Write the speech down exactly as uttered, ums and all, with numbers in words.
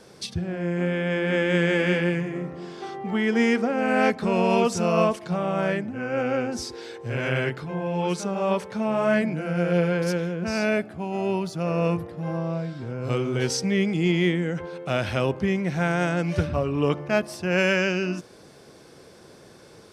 Each day we leave echoes of kindness, echoes of kindness, echoes of kindness. A listening ear, a helping hand, a look that says,